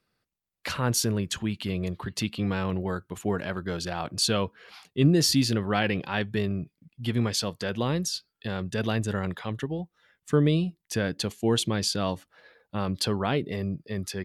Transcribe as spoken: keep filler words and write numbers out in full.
constantly tweaking and critiquing my own work before it ever goes out. And so in this season of writing, I've been giving myself deadlines, um, deadlines that are uncomfortable for me to, to force myself um, to write and, and to